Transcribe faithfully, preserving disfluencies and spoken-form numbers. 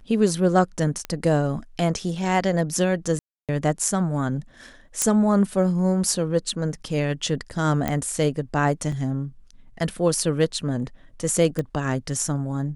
He was reluctant to go, and he had an absurd desire that someone, someone for whom Sir Richmond cared, should come and say goodbye to him, and for Sir Richmond to say goodbye to someone.